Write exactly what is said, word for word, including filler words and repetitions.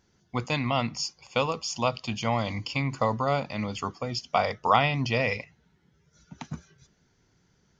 Within months, Phillips left to join King Kobra and was replaced by Brian J.